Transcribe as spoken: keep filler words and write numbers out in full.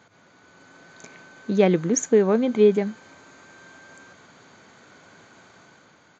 я люблю своего медведя